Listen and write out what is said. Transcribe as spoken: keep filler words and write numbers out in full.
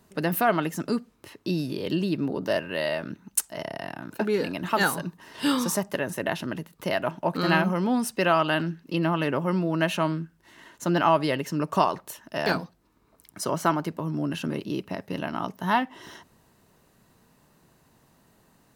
Och den för man liksom upp i livmoder... Eh, öppningen, halsen. Ja. Så sätter den sig där som ett litet T då. Och mm. den här hormonspiralen innehåller ju då hormoner som, som den avger liksom lokalt. Eh, ja. Så samma typ av hormoner som är i p-pillerna och allt det här.